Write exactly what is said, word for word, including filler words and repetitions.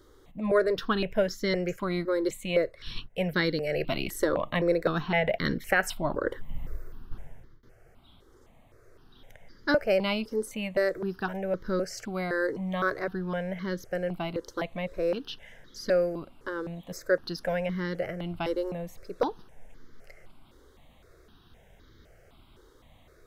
more than twenty posts in before you're going to see it inviting anybody. So I'm going to go ahead and fast forward. Okay, now you can see that we've gotten to a post where not everyone has been invited to like my page. So um, the script is going ahead and inviting those people.